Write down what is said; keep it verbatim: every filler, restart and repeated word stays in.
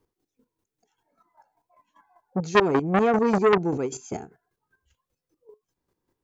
Джой, не выебывайся.